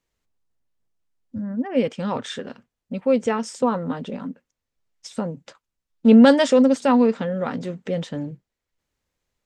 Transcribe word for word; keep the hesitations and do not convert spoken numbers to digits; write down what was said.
嗯，那个也挺好吃的。你会加蒜吗？这样的蒜头，你焖的时候那个蒜会很软，就变成